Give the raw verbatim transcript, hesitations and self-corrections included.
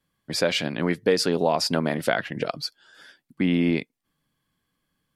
recession, and we've basically lost no manufacturing jobs. We